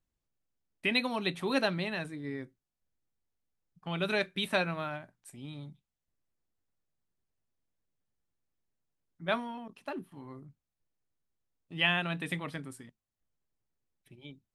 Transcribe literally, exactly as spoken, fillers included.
Tiene como lechuga también, así que. Como el otro es pizza nomás. Sí. Veamos, ¿qué tal, po? Ya, noventa y cinco por ciento sí. Sí.